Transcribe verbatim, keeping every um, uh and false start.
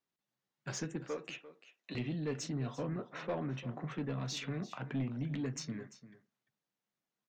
À cette époque, les villes latines et Rome forment une confédération appelée Ligue latine.